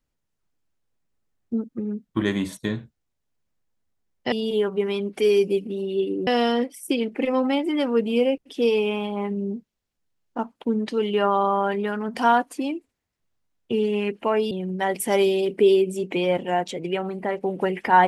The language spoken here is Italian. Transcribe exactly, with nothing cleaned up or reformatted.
Mm, mm. Tu li hai visti? Sì, ovviamente devi... Eh, sì, il primo mese devo dire che mm, appunto li ho, li ho notati e poi mm, alzare pesi per... cioè devi aumentare comunque il carico